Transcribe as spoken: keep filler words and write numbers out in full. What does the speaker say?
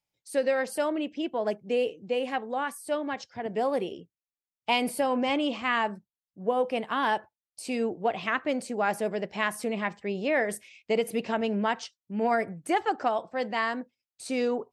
So there are so many people, like they, they have lost so much credibility. And so many have woken up to what happened to us over the past two and a half, three years, that it's becoming much more difficult for them to